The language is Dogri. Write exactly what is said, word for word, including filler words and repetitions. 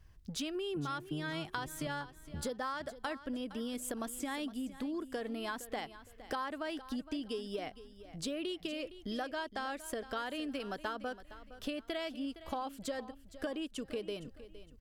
जिमीं माफियाएं आसेआ जैदाद हड़पने दियें समस्याएं गी दूर करने आस्तै कारवाई कीती गेई ऐ, जेह्ड़ी के लगातार सरकारें दे मताबक खेतरै गी खौफजद करी चुके दे न।